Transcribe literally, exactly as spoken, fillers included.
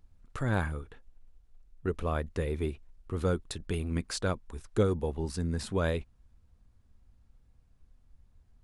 "Proud," replied Davy, provoked at being mixed up with Gobobbles in this way.